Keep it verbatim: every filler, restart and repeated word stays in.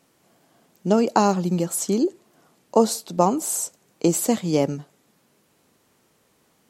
Neuharlingersiel, Ostbans et Seriem.